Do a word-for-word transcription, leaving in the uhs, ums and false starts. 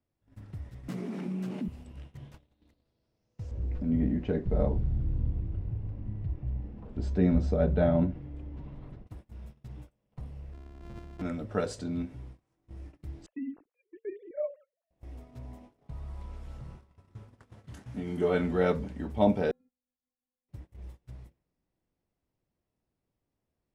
And you get your check valve. The stainless side down. And then the Preston you can go ahead and grab your pump head.